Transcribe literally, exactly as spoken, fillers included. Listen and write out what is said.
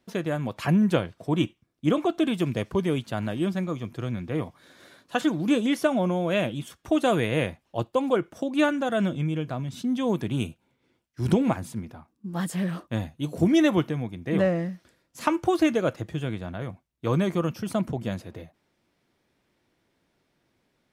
것에 대한 뭐 단절, 고립 이런 것들이 좀 내포되어 있지 않나 이런 생각이 좀 들었는데요. 사실 우리의 일상 언어에 이 수포자 외에 어떤 걸 포기한다라는 의미를 담은 신조어들이 유독 많습니다. 맞아요. 네, 이거 고민해 볼 대목인데요. 네. 삼포 세대가 대표적이잖아요. 연애, 결혼, 출산 포기한 세대.